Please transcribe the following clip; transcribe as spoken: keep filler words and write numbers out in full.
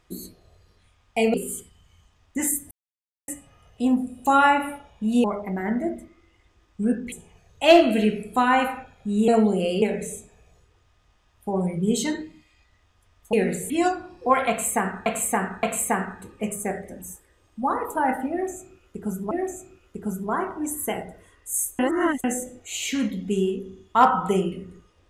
This in five years amended, repeat every five years for revision, for years appeal or accept, accept, accept, acceptance. Why five years? Because years, because like we said, standards should be updated.